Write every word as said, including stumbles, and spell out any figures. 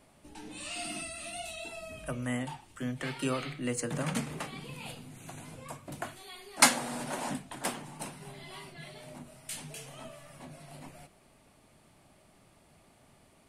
अब मैं प्रिंटर की ओर ले चलता हूँ।